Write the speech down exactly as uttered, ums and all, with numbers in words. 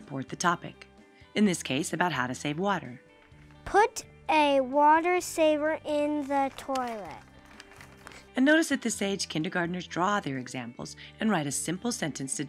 support the topic, in this case about how to save water. Put a water saver in the toilet. And notice at this age, kindergartners draw their examples and write a simple sentence to